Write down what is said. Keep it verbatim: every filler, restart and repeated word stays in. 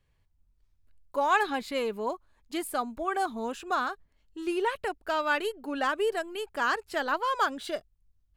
કોણ હશે એવો જે સંપૂર્ણ હોશમાં લીલા ટપકાંવાળી ગુલાબી રંગની કાર ચલાવવા માંગશે?